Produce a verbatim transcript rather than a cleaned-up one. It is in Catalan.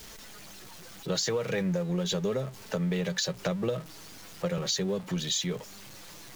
La seua renda golejadora també era acceptable per a la seua posició.